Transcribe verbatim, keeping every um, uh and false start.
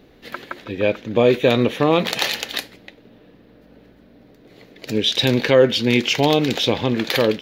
They got the bike on the front. There's ten cards in each one. It's one hundred cards.